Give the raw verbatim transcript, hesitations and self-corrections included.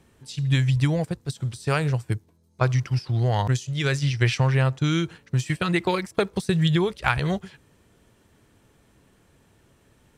type de vidéo en fait, parce que c'est vrai que j'en fais pas du tout souvent. Hein. Je me suis dit, vas-y, je vais changer un peu. Je me suis fait un décor exprès pour cette vidéo, carrément.